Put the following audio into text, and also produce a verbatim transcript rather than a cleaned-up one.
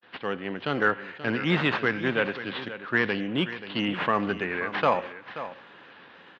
store the image under, and the easiest way to do that is just to create a unique key from the data itself.